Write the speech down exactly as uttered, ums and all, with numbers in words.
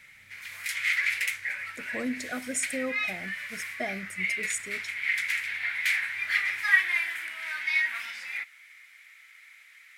The point of the steel pen was bent and twisted.